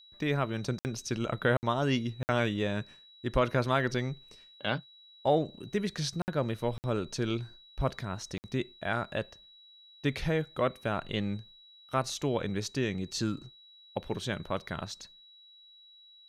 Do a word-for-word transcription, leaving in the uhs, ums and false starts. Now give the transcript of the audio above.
Det har vi en tendens til at gøre meget i her i, uh, i podcast marketing. Ja. Og det vi skal snakke om i forhold til podcasting, det er, at det kan godt være en ret stor investering i tid at producere en podcast.